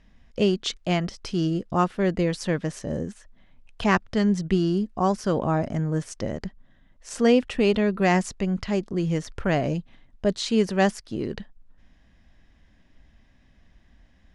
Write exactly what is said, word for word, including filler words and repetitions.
H and T offer their services. Captains B also are enlisted. Slave trader grasping tightly his prey, but she is rescued.